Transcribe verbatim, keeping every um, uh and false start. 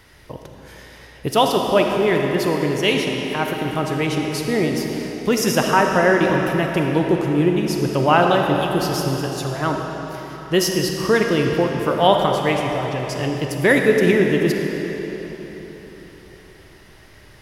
It's also quite clear that this organization, African Conservation Experience, places a high priority on connecting local communities with the wildlife and ecosystems that surround them. This is critically important for all conservation projects, and it's very good to hear that this